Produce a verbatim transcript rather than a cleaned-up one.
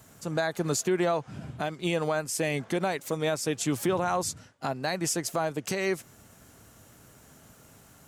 I'm back in the studio. I'm Ian Wentz saying good night from the S H U Fieldhouse on ninety-six point five The Cave.